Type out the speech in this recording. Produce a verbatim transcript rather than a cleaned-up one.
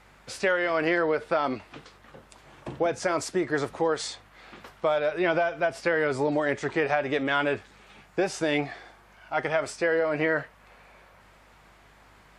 Stereo in here with um, Wet Sound speakers, of course, but uh, you know, that, that stereo is a little more intricate, had to get mounted. This thing, I could have a stereo in here,